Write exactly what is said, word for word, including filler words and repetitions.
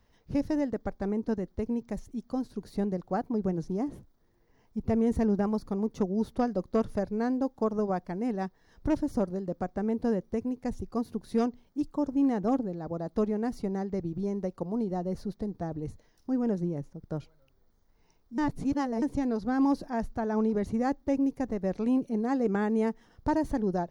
jefe del Departamento de Técnicas y Construcción del C U A D. Muy buenos días. Y también saludamos con mucho gusto al doctor Fernando Córdoba Canela, profesor del Departamento de Técnicas y Construcción y coordinador del Laboratorio Nacional de Vivienda y Comunidades Sustentables. Muy buenos días, doctor. Así a la distancia nos vamos hasta la Universidad Técnica de Berlín en Alemania para saludar